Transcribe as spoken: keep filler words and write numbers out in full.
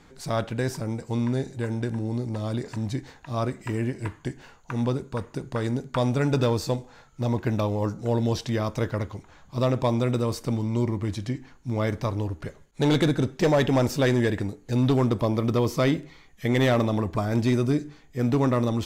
Saturday Sunday ഒന്ന് രണ്ട് മൂന്ന് നാല് അഞ്ച് ആറ് ഏഴ് എട്ട് ഒമ്പത് പത്ത് പതിനൊന്ന് പന്ത്രണ്ട് ദിവസം നമുക്കുണ്ടാവും ഓൾമോസ്റ്റ് യാത്ര കിടക്കും. അതാണ് പന്ത്രണ്ട് ദിവസത്തെ മുന്നൂറ് രൂപ വെച്ചിട്ട് മൂവായിരത്തി അറുന്നൂറ് റുപ്യ. നിങ്ങൾക്കിത് കൃത്യമായിട്ട് മനസ്സിലായി എന്ന് വിചാരിക്കുന്നു. എന്തുകൊണ്ട് പന്ത്രണ്ട് ദിവസമായി, എങ്ങനെയാണ് നമ്മൾ പ്ലാൻ ചെയ്തത്, എന്തുകൊണ്ടാണ് നമ്മൾ